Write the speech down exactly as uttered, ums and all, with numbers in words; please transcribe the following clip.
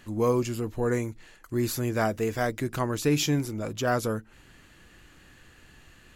Woj was reporting recently that they've had good conversations and the Jazz are